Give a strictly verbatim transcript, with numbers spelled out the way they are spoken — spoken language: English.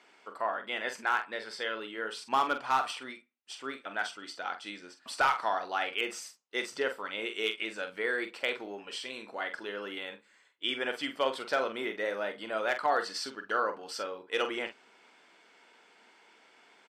per car. Again, it's not necessarily your mom and pop street, street, I'm not street stock, Jesus, stock car. Like, it's, it's different. It, it is a very capable machine, quite clearly. And even a few folks were telling me today, like, you know, that car is just super durable. So it'll be interesting.